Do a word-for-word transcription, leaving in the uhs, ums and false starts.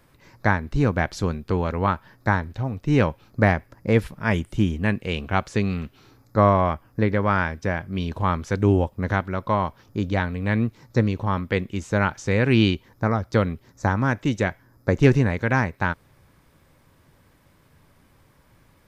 การเที่ยวแบบส่วนตัวหรือว่าการท่องเที่ยวแบบ เอฟ ไอ ที นั่นเองครับซึ่งก็เรียกได้ว่าจะมีความสะดวกนะครับแล้วก็อีกอย่างหนึ่งนั้นจะมีความเป็นอิสระเสรีตลอดจนสามารถที่จะไปเที่ยวที่ไหนก็ได้ตาม